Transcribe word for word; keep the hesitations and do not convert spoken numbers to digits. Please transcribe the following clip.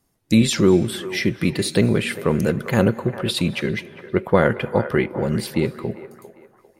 These rules should be distinguished from the mechanical procedures required to operate one's vehicle.